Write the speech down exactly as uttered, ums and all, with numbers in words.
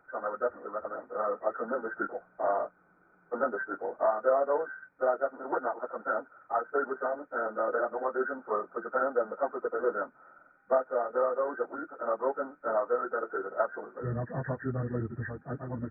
some I would definitely recommend uh, are tremendous people. Uh, tremendous people. Uh, there are those that I definitely would not recommend. I've stayed with some, and uh, they have no more vision for, for Japan than the comfort that they live in. But uh, there are those that weep and are broken and are very dedicated, absolutely. And I'll, I'll talk to you about it later because I, I, I want to make